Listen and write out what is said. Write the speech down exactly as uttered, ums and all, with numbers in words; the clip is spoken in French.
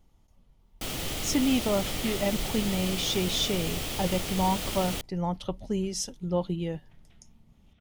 Ce livre fut imprimé chez Chez avec l'encre de l'entreprise Lorieux.